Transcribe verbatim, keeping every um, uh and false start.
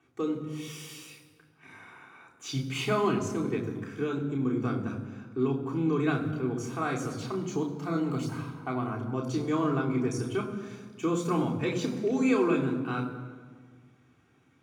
어떤 지평을 세우게 되던 그런 인물이기도 합니다. 로큰롤이란 결국 살아있어서 참 좋다는 것이다 라고 하는 아주 멋진 명언을 남기기도 했었죠. 조 스트로머 백십오 위에 올라있는 아,